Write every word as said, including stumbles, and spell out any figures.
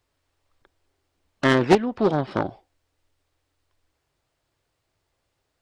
Un vélo pour enfants.